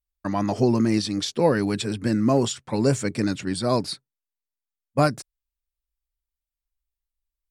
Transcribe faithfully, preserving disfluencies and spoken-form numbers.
on the whole amazing story, which has been most prolific in its results. But